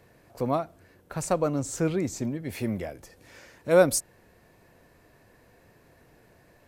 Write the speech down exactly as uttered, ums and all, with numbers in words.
Aklıma Kasabanın Sırrı isimli bir film geldi. Evet.